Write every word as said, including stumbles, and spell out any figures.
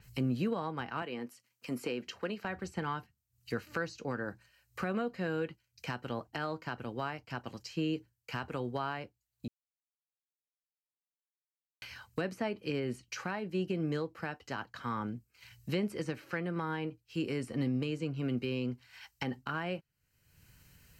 And you all, my audience, can save twenty-five percent off your first order. Promo code capital L, capital Y, capital T, capital Y. Website is try vegan meal prep dot com. Vince is a friend of mine. He is an amazing human being. And I